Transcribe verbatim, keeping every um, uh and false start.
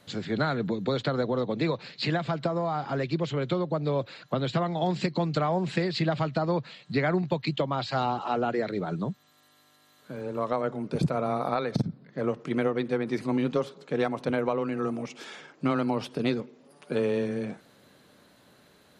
excepcional, puedo estar de acuerdo contigo. Sí le ha faltado a, al equipo, sobre todo cuando, cuando estaban once contra once, sí le ha faltado llegar un poquito más a, al área rival, ¿no? Eh, lo acaba de contestar a, a Alex, que los primeros veinte a veinticinco minutos queríamos tener balón y no lo hemos, no lo hemos tenido. Eh,